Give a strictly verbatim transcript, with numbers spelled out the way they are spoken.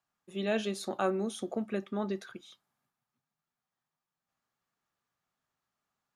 Le village et son hameau sont complètement détruits.